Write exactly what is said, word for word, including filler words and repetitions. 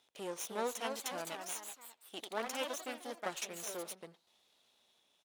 Peel small tender turnips. Heat one tablespoonful of butter in a saucepan.